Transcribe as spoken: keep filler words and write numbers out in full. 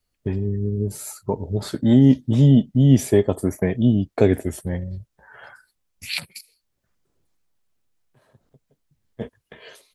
えー、すごい、面白い。いい、いい、いい生活ですね。いいいっかげつですね。